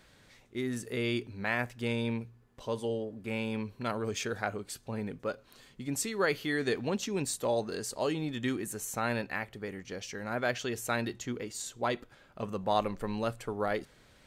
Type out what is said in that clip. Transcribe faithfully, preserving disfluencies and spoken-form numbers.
is a math game, puzzle game. Not really sure how to explain it, but you can see right here that once you install this, all you need to do is assign an activator gesture, and I've actually assigned it to a swipe of the bottom from left to right.